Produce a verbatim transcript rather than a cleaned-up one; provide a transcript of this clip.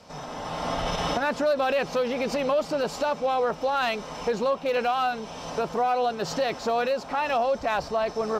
And that's really about it. So as you can see, most of the stuff while we're flying is located on the throttle and the stick. So it is kind of H O T A S-like when we're